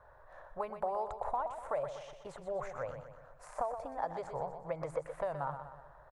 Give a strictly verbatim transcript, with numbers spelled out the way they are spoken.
When boiled quite fresh is watery. Salting a little renders it firmer.